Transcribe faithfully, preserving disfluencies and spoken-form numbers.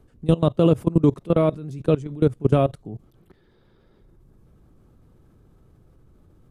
měl na telefonu doktora a ten říkal, že bude v pořádku.